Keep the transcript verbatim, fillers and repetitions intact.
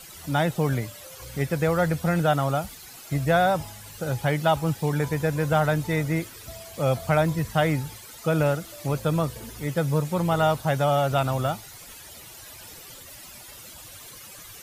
नाही सोडले याच्यात एवढा डिफरंट जाणवला की ज्या साईडला आपण सोडले त्याच्यातले झाडांचे जी फळांची साईज, कलर व चमक याच्यात भरपूर मला फायदा जाणवला।